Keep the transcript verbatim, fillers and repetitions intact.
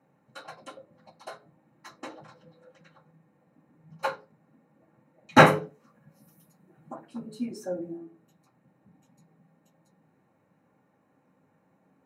Q two sodium.